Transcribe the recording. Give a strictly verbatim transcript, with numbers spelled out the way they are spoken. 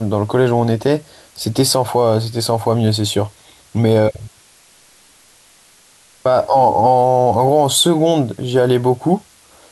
dans le collège où on était, c'était cent fois, c'était cent fois mieux, c'est sûr. Mais euh, bah, en, en, en gros, en seconde, j'y allais beaucoup.